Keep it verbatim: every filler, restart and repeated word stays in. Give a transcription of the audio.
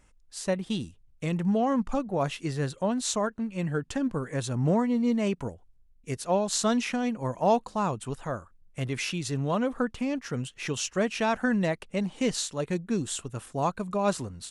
said he, "and Marm Pugwash is as uncertain in her temper as a morning in April. It's all sunshine or all clouds with her, and if she's in one of her tantrums she'll stretch out her neck and hiss like a goose with a flock of goslings.